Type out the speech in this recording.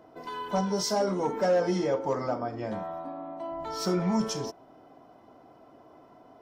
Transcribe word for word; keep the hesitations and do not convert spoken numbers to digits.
Cuando salgo cada día por la mañana, son muchos